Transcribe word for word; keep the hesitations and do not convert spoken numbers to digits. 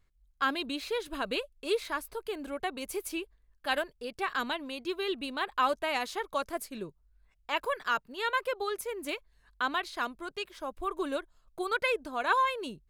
আমি বিশেষভাবে এই স্বাস্থ্যকেন্দ্রটা বেছেছি কারণ এটা আমার মেডিওয়েল বীমার আওতায় আসার কথা ছিল। এখন আপনি আমাকে বলছেন যে আমার সাম্প্রতিক সফরগুলোর কোনোটাই ধরা হয়নি?